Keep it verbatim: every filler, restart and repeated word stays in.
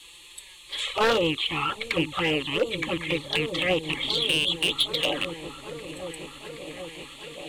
Following chart confirms which countries will take exchange each term.